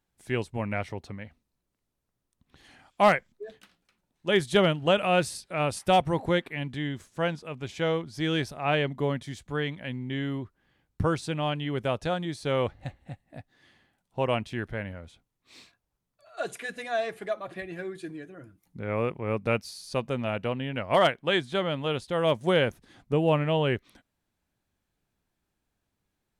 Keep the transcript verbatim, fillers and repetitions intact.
feels more natural to me. All right. Yeah. Ladies and gentlemen, let us uh, stop real quick and do friends of the show. Zelius, I am going to spring a new person on you without telling you, so hold on to your pantyhose. It's a good thing I forgot my pantyhose in the other room. Yeah, well, that's something that I don't need to know. All right, ladies and gentlemen, let us start off with the one and only